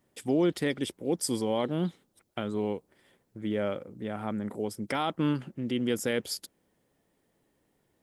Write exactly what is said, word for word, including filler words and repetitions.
wohl täglich Brot zu sorgen. Also wir, wir haben einen großen Garten, in den wir selbst